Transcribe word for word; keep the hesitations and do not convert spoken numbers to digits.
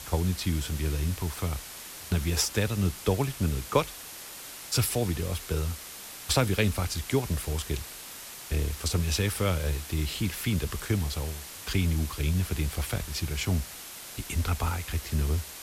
kognitive, som vi har været inde på før. Når vi erstatter noget dårligt med noget godt, så får vi det også bedre. Og så har vi rent faktisk gjort en forskel. For som jeg sagde før, at det er helt fint at bekymre sig over krigen i Ukraine, for det er en forfærdelig situation. Det ændrer bare ikke rigtig noget.